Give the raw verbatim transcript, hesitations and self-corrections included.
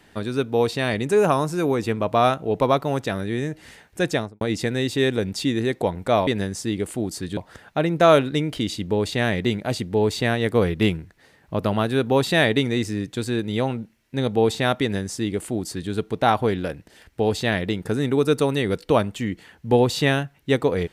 哦，就是没现在，这个好像是我以前爸爸，我爸爸跟我讲的，就是在讲什么以前的一些冷气的一些广告，变成是一个副词，就啊，恁到冷气是没现在冷，还是没现在也够会冷，哦，懂吗？就是没现在冷的意思，就是你用那个没现在变成是一个副词，就是不大会冷，没现在冷。可是你如果这中间有个断句，没现在也够会